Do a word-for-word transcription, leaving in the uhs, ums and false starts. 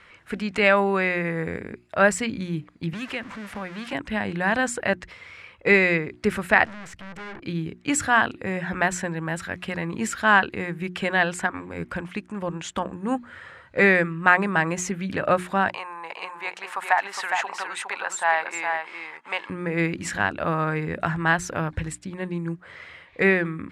Fordi det er jo øh, også i, i weekenden, for i weekend her i lørdags, at øh, det forfærdelige skete i Israel. Øh, Hamas sendte en masse raketter ind i Israel. Øh, vi kender alle sammen øh, konflikten, hvor den står nu. Øh, mange, mange civile ofre. En, en virkelig forfærdelig situation, der udspiller sig øh, mellem øh, Israel og, øh, og Hamas og Palæstina lige nu. Øh,